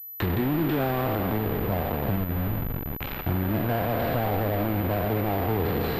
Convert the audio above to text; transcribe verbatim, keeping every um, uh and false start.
to do the job of the and that's all that in our business.